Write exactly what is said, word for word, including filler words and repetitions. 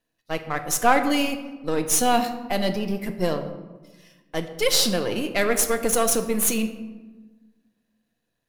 like Marcus Gardley, Lloyd Suh, and Aditi Kapil. Additionally, Eric's work has also been seen